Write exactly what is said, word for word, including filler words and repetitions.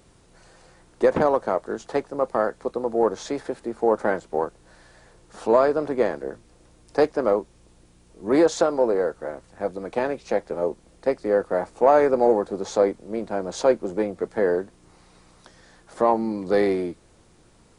Get helicopters, take them apart, put them aboard a C fifty-four transport, fly them to Gander, take them out, reassemble the aircraft, have the mechanics check them out, take the aircraft, fly them over to the site. Meantime, a site was being prepared from the